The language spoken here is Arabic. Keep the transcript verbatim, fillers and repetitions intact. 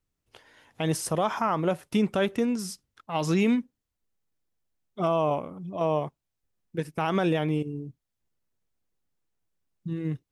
يعني الصراحة عملها في تين تايتنز عظيم. اه اه. بتتعمل يعني. مم.